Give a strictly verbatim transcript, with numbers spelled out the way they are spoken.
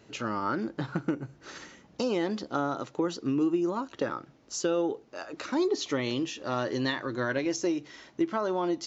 Tron, and, uh, of course, Movie Lockdown. So, uh, kind of strange uh, in that regard. I guess they, they probably wanted